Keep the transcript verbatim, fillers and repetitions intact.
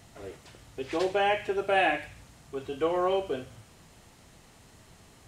Right. But go back to the back with the door open.